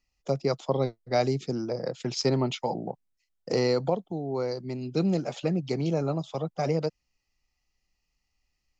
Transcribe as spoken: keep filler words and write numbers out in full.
بتاعتي اتفرج عليه في ال- في السينما ان شاء الله. آه، برضو آه، من ضمن الافلام الجميله اللي انا اتفرجت عليها، بس